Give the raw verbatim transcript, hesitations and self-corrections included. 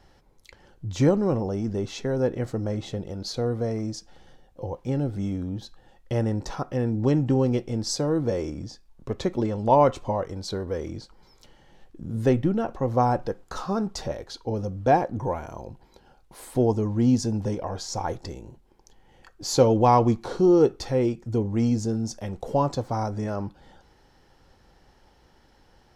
Generally, they share that information in surveys or interviews, and in t- and when doing it in surveys, particularly in large part in surveys, they do not provide the context or the background for the reason they are citing. So while we could take the reasons and quantify them